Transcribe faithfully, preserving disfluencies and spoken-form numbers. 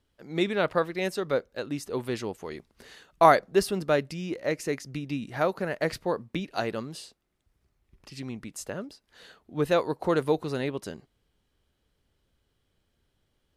maybe not a perfect answer, but at least a visual for you. All right, this one's by D X X B D. How can I export beat items? Did you mean beat stems? Without recorded vocals in Ableton?